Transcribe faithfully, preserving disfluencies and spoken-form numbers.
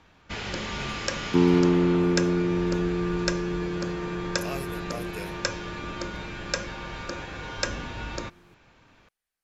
Aynen ben de.